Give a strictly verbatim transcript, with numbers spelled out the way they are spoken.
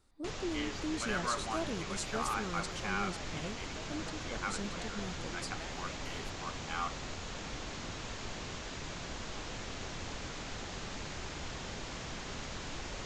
Let the enthusiast study this westernized Chinese pay primitive representative methods.